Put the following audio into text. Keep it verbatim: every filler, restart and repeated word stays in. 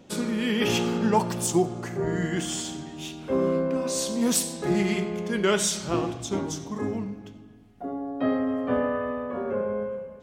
Lockt so küßlich, dass mir's bebt in des Herzens Grund.